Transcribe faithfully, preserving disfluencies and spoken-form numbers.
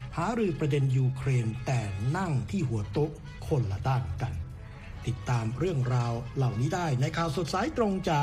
หารือประเด็นยูเครนแต่นั่งที่หัวโต๊ะคนละด้านกันติดตามเรื่องราวเหล่านี้ได้ในข่าวสดสายตรงจาก